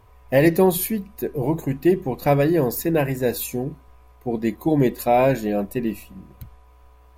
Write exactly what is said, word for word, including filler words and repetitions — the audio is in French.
Elle est ensuite recrutée pour travailler en scénarisation pour des courts-métrages et un téléfilm.